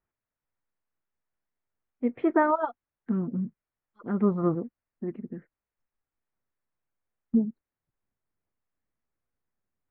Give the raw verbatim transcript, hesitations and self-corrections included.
で、ピザは、うんうん。あ、どうぞどうぞ。続けてください。うん